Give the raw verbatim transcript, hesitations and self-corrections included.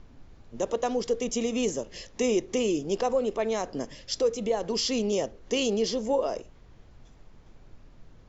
Да потому что ты телевизор. Ты, ты, никого не понятно, что тебя души нет. Ты не живой.